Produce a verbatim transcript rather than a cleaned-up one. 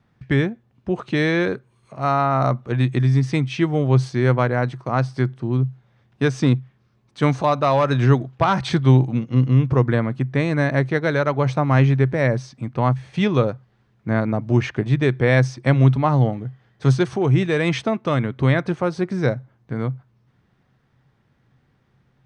P, porque a, eles incentivam você a variar de classes e tudo. E assim, tinham falado da hora de jogo. Parte do... Um, um problema que tem, né, é que a galera gosta mais de D P S. Então a fila, né, na busca de D P S é muito mais longa. Se você for healer, é instantâneo. Tu entra e faz o que você quiser, entendeu?